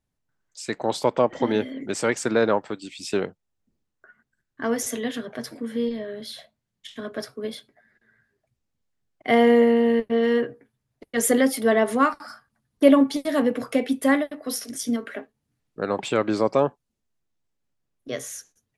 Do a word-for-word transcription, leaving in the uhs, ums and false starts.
C'est Constantin Ier. Euh, Mais c'est vrai que celle-là, elle est un peu difficile. Ah ouais, celle-là, j'aurais pas trouvé. euh, J'aurais pas trouvé. Euh, Celle-là, tu dois la voir. Quel empire avait pour capitale Constantinople? L'Empire byzantin? Yes.